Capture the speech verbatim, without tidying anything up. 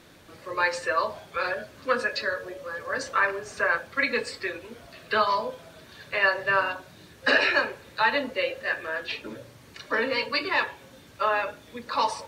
For myself, uh, wasn't terribly glamorous. I was a pretty good student, dull, and uh, I didn't date that much or anything. We'd have, uh, we'd call